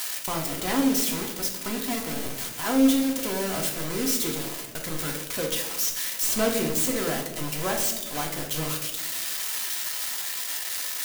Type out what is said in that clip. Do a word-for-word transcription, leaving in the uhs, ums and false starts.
Farther down the street was quaint Irene, lounging at the door of her new studio, a converted coach house, smoking a cigarette and dressed like a jock.